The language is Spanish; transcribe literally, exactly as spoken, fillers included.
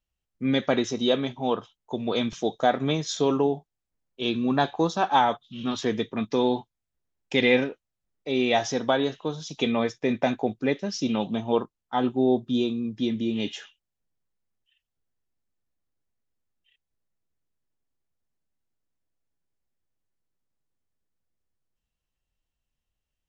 me parecería mejor como enfocarme solo en una cosa a, no sé, de pronto querer eh, hacer varias cosas y que no estén tan completas, sino mejor algo bien, bien, bien hecho.